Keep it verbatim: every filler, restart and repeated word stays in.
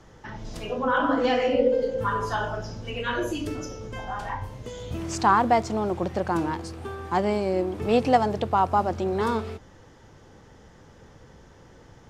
Star பேட்ச்னு ஒன்று கொடுத்துருக்காங்க. அது வீட்டில் வந்துட்டு பாப்பா பார்த்திங்கன்னா